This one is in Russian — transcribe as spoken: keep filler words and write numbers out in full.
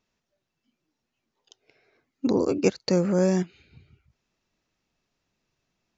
блогер тв